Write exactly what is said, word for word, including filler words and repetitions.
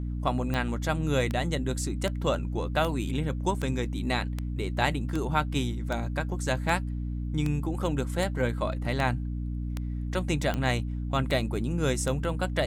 khoảng một nghìn một trăm người đã nhận được sự chấp thuận của Cao ủy Liên Hợp Quốc về người tị nạn để tái định cư ở Hoa Kỳ và các quốc gia khác, nhưng cũng không được phép rời khỏi Thái Lan. Trong tình trạng này, hoàn cảnh của những người sống trong các trại